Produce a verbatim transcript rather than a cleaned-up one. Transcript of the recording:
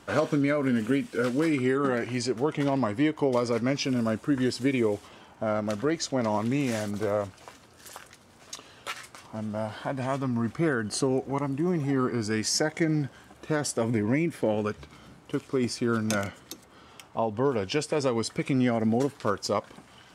helping me out in a great uh, way here. Uh, he's working on my vehicle. As I mentioned in my previous video, uh, my brakes went on me and uh, I uh, had to have them repaired. So what I'm doing here is a second test of the rainfall that took place here in uh, Alberta. Just as I was picking the automotive parts up,